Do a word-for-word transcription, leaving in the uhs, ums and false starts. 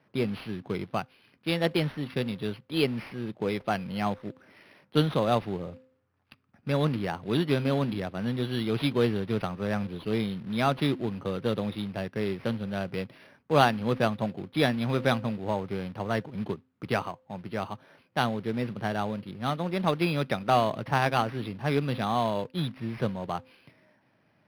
电视规范。今天在电视圈，也就是电视规范，你要符遵守要符合，没有问题啊，我是觉得没有问题啊，反正就是游戏规则就长这样子，所以你要去吻合这个东西，你才可以生存在那边，不然你会非常痛苦。既然你会非常痛苦的话，我觉得你淘汰滚一滚比较好哦，比较好。但我觉得没什么太大问题。然后中间陶晶莹有讲到蔡阿嘎的事情，他原本想要抑制什么吧？